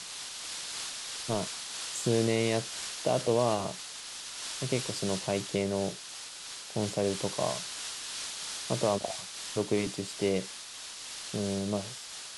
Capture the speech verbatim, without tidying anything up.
まあ、数年やった後は、結構その会計のコンサルとか、あとはまあ独立して、うん、まあ、